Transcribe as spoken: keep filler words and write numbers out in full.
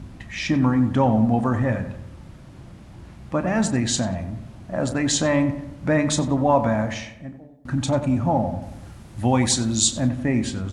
shimmering dome overhead. But as they sang, as they sang Banks of the Wabash and Old Kentucky Home, voices and faces